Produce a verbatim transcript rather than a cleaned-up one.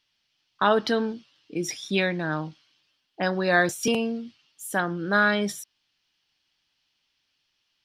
Autumn is here now, and we are seeing some nice